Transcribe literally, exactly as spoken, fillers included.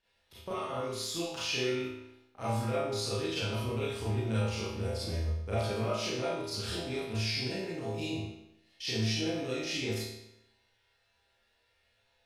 פעם סוג של עוולה מוסרית שאנחנו לא יכולים להרשות לעצמנו. והחברה שלנו צריכים להיות לשני מנועים, שהם שני מנועים שיפ...